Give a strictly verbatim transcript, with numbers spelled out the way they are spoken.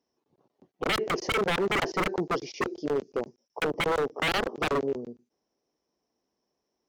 Rep el seu nom de la seva composició química, contenint clor i alumini.